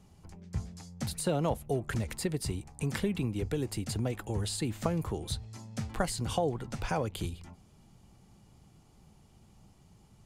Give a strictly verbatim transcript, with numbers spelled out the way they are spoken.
To turn off all connectivity, including the ability to make or receive phone calls, press and hold the power key.